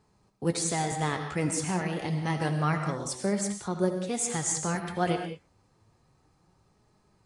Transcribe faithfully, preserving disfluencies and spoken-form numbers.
which says that Prince Harry and Meghan Markle's first public kiss has sparked what it